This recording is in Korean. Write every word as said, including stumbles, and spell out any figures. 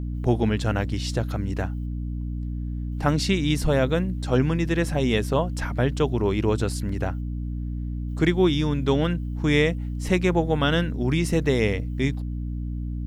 복음을 전하기 시작합니다. 당시 이 서약은 젊은이들의 사이에서 자발적으로 이루어졌습니다. 그리고 이 운동은 후에 세계복음화는 우리 세대의